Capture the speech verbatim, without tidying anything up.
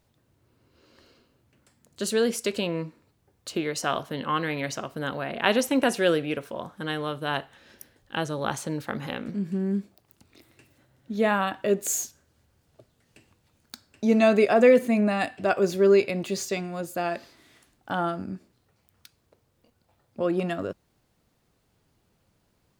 just really sticking to yourself and honoring yourself in that way. I just think that's really beautiful. And I love that as a lesson from him. Mm-hmm. Yeah, it's, you know, the other thing that, that was really interesting was that, um, well, you know this.